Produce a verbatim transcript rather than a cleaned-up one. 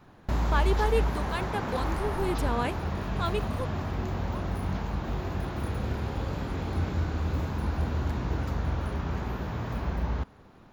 পারিবারিক দোকানটা বন্ধ হয়ে যাওয়ায় আমি খুব